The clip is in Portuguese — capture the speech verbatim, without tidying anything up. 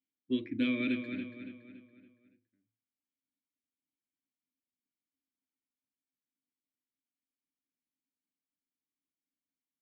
Pô, que da hora, cara.